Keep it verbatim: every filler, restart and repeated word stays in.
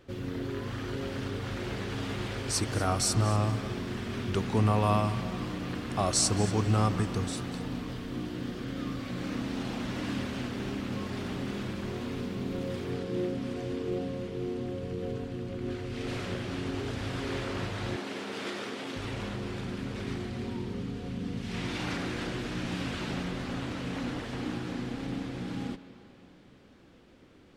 Jsi krásná, dokonalá a svobodná bytost.